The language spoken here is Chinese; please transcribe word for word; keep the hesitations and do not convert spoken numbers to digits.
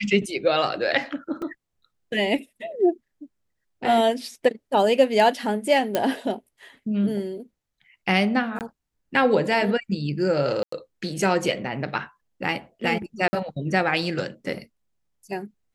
这几个了，对。对，哎，呃，是对，找了一个比较常见的，嗯，嗯，哎，那那我再问你一个比较简单的吧，来来，你嗯，再问我，我们再玩一轮，对。行。